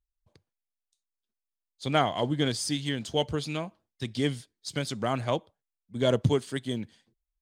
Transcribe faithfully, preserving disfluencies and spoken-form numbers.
So now, are we going to sit here in twelve personnel to give Spencer Brown help? We got to put freaking